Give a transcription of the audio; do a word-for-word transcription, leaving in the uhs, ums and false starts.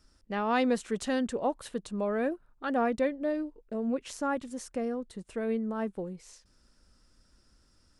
Now I must return to Oxford tomorrow, and I don't know on which side of the scale to throw in my voice.